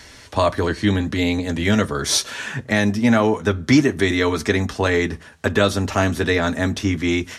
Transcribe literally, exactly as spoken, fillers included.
popular human being in the universe. And, you know, the Beat It video was getting played a dozen times a day on M T V.